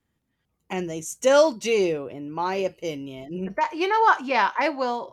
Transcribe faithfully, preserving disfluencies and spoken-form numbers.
And they still do, in my opinion. That, you know what? Yeah, I will.